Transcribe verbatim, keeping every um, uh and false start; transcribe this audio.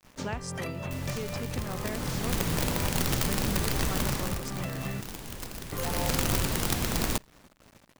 Lastly, he had taken Albert from Normandy, but he knew the final blow was near.